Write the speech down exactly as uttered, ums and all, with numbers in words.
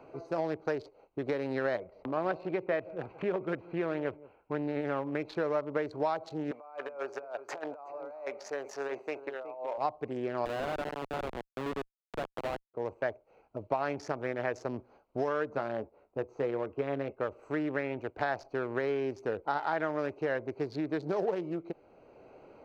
It's the only place you're getting your eggs. Unless you get that feel-good feeling of when, you know, make sure everybody's watching you buy those uh, ten dollar eggs, and so they think you're all uppity and all that. I don't know. I don't know. Psychological effect of buying something that has some words on it that say organic or free range or pasture raised, or I, I don't really care, because you, there's no way you can